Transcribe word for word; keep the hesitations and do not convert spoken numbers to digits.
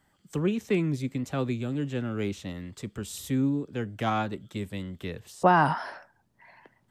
Three things you can tell the younger generation to pursue their God-given gifts. Wow.